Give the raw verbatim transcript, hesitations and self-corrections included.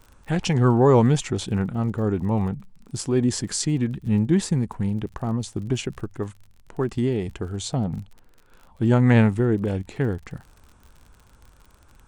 Hatching her royal mistress in an unguarded moment, this lady succeeded in inducing the queen to promise the bishopric of Poitiers to her son, a young man of very bad character.